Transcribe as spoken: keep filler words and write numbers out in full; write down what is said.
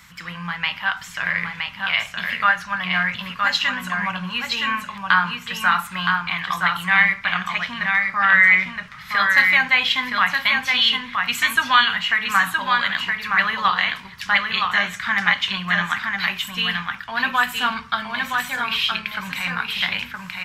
doing my makeup, so my makeup. Yeah, so if you guys want to yeah, know any questions on what I'm using, on what I'm um, using, just ask me um, and I'll let you know. But I'm taking the Pro Filter Foundation by Fenty. This is the one I showed you my haul, and it looked really light, but it does kind of match me when I'm like pasty. When I'm like, I want to buy some unnecessary shit from Kmart today.